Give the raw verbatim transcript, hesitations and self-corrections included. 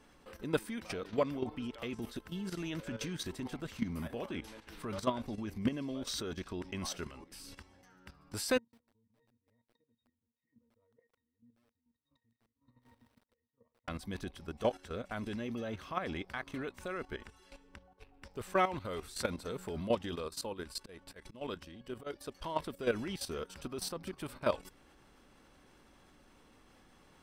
In the future, one will be able to easily introduce it into the human body, for example with minimal surgical instruments. The transmitted to the doctor and enable a highly accurate therapy. The Fraunhofer Center for Modular Solid-State Technology devotes a part of their research to the subject of health.